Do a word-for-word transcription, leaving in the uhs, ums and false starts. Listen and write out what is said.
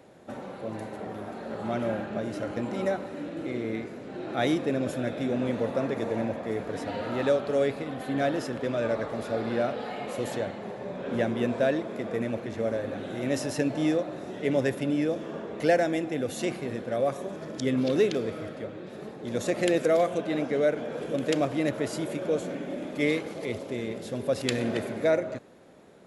con el hermano país Argentina. Eh, ahí tenemos un activo muy importante que tenemos que preservar. Y el otro eje final es el tema de la responsabilidad social y ambiental que tenemos que llevar adelante. Y en ese sentido hemos definido claramente los ejes de trabajo y el modelo de gestión. Y los ejes de trabajo tienen que ver con temas bien específicos que este, son fáciles de identificar.